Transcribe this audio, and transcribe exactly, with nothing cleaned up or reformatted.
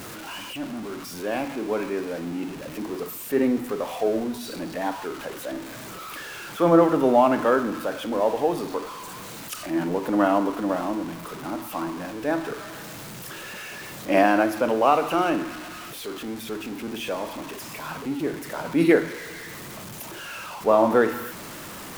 I can't remember exactly what it is that I needed. I think it was a fitting for the hose, an adapter type thing. So I went over to the lawn and garden section where all the hoses were. And looking around, looking around, and I could not find that adapter. And I spent a lot of time searching, searching through the shelves. I'm like, it's gotta be here, it's gotta be here. Well, I'm very